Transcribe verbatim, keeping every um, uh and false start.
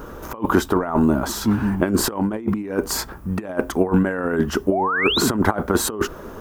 focused around this. Mm-hmm. And so maybe it's debt or marriage or some type of social